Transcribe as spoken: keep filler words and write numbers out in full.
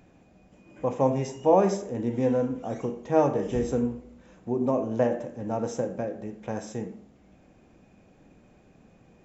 But from his voice and demeanour I could tell that Jason would not let another setback depress him.